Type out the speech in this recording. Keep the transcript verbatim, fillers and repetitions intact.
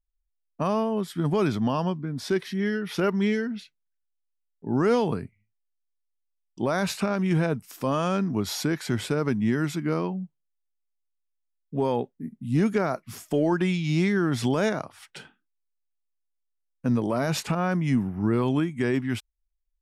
Oh, it's been, what is it, Mama? Been six years, seven years? Really? Last time you had fun was six or seven years ago? Well, you got forty years left. And the last time you really gave yourself